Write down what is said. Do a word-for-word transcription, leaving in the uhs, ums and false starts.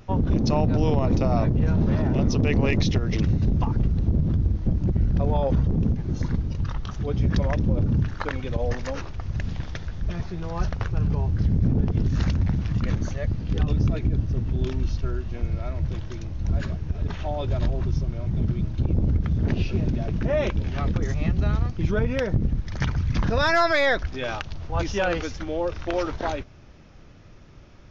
It's all blue on top. That's a big lake sturgeon. Fuck. Hello. What'd you come up with? Couldn't get a hold of them? Actually, you know what? Let him go. Getting sick? Yeah. It looks like it's a blue sturgeon, and I don't think we can. I, I, Paul got a hold of somebody. I don't think we can keep him. Shit. Hey! You want to put your hands on him? He's right here. Come on over here! Yeah. Watch the ice. If it's more, four to five